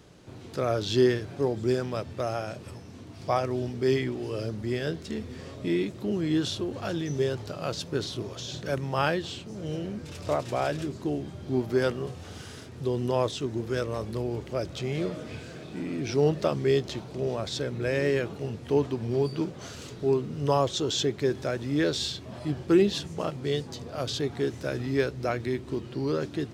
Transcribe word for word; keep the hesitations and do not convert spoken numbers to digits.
trazer problema pra, para o meio ambiente e, com isso, alimenta as pessoas. É mais um trabalho que o governo do nosso governador Ratinho, e juntamente com a Assembleia, com todo mundo, o, nossas secretarias e principalmente a Secretaria da Agricultura, que